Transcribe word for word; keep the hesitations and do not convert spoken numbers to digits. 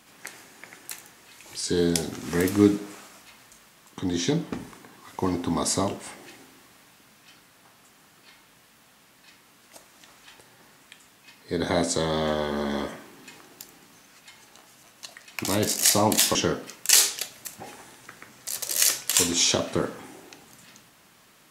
It's a very good condition according to myself. It has a nice sound pressure for the shutter.